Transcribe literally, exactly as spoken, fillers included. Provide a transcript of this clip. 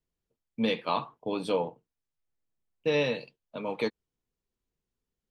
メーカー、工場で、まあ、お客